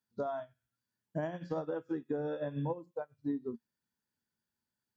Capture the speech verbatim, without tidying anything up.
time, and South Africa and most countries of